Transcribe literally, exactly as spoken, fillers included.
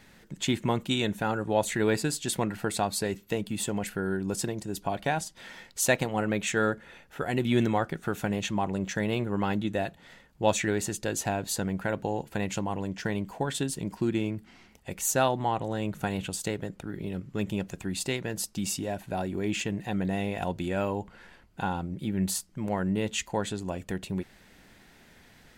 The Chief Monkey and founder of Wall Street Oasis. Just wanted to first off say thank you so much for listening to this podcast. Second, wanted to make sure for any of you in the market for financial modeling training, remind you that Wall Street Oasis does have some incredible financial modeling training courses, including Excel modeling, financial statement through, you know, linking up the three statements, D C F, valuation, M and A, L B O, um, even more niche courses like thirteen week